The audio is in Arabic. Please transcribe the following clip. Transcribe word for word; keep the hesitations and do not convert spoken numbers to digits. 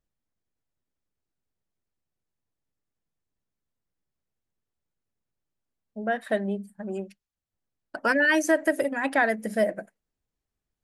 الله يخليك يا حبيبي. طب انا عايزه اتفق معاكي على اتفاق بقى.